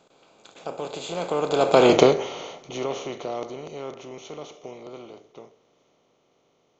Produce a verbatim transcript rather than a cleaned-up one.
La porticina a colore della parete girò sui cardini e raggiunse la sponda del letto.